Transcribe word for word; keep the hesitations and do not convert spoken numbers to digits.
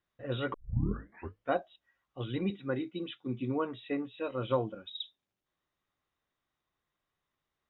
Es reconeixen els límits marítims continuen sense resoldre's.